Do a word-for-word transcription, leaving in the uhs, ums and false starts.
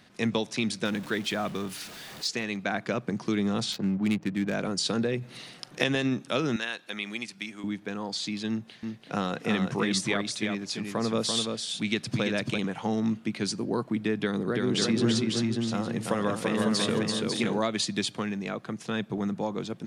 And both teams have done a great job of standing back up, including us, and we need to do that on Sunday. And then other than that, I mean, we need to be who we've been all season uh, and uh, embrace the opportunity that's in front of us. Front of us. We get to play get that to play game at home because of the work we did during the regular during season, season, season uh, in front of our fans. So, so, you know, we're obviously disappointed in the outcome tonight, but when the ball goes up in